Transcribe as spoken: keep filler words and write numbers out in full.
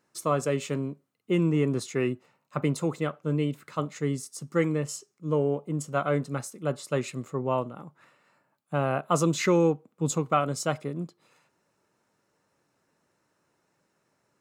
industrialization in the industry have been talking up the need for countries to bring this law into their own domestic legislation for a while now. Uh, as I'm sure we'll talk about in a second,